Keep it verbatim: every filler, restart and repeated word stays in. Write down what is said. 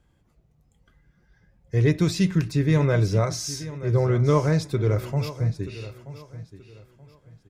Elle est aussi cultivée en Alsace et dans le nord-est de la Franche-Comté.